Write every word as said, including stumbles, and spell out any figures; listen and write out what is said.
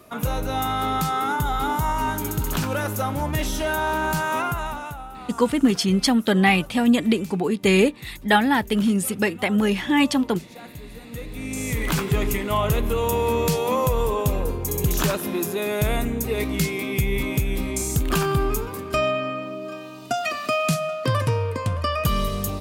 covid mười chín trong tuần này, theo nhận định của Bộ Y tế, đó là tình hình dịch bệnh tại mười hai trong tổng